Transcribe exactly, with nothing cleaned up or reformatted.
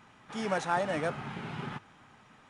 กี้มาใช้หน่อยครับ